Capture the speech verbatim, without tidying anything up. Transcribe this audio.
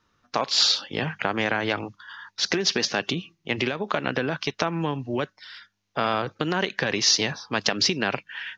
touch ya, kamera yang screen space tadi, yang dilakukan adalah kita membuat uh, menarik garis ya, semacam sinar